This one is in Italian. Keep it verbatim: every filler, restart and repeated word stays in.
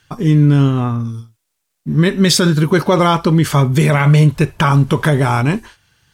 in uh, messa dentro quel quadrato mi fa veramente tanto cagare.